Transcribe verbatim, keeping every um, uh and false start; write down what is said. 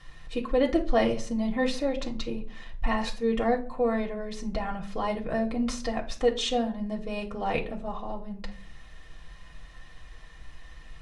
She quitted the place, and in her certainty passed through dark corridors and down a flight of oaken steps that shone in the vague light of a hall window.